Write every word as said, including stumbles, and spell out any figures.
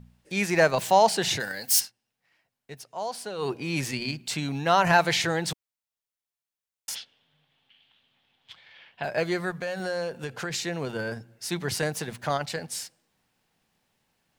easy to have a false assurance. It's also easy to not have assurance. Have you ever been the, the Christian with a super sensitive conscience?